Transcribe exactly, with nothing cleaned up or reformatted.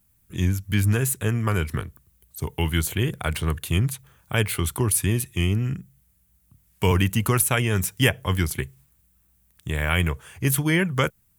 is business and management. So obviously, at Johns Hopkins, I chose courses in political science. Yeah, obviously. Yeah, I know. It's weird, but